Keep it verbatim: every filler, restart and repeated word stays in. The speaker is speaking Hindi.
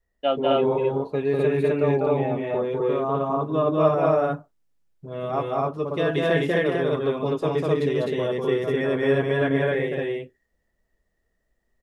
तो सजेशन देता हूँ मैं आपको एक, आप मतलब आप आप आप मतलब क्या डिसाइड डिसाइड कर रहे हो, मतलब कौन सा फिल्म चाहिए आपको, जैसे मेरा मेरा मेरा मेरा कैसा है।